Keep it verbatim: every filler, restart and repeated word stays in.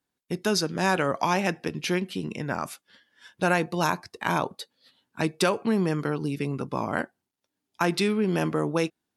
It doesn't matter. I had been drinking enough that I blacked out. I don't remember leaving the bar. I do remember waking